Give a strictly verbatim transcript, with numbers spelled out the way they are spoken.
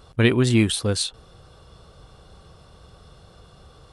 but it was useless.